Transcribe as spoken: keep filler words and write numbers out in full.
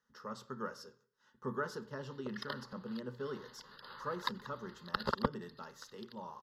Trust Progressive. Progressive Casualty Insurance Company and Affiliates. Price and coverage match limited by state law.